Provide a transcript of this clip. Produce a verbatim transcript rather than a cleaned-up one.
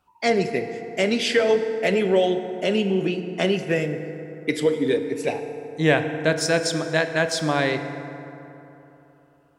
Anything, any show, any role, any movie, anything. It's what you did. It's that. Yeah, that's that's my, that that's my